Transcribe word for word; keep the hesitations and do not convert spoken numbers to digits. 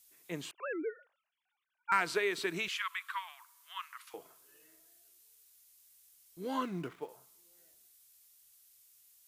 In Isaiah said, he shall be called Wonderful. Wonderful.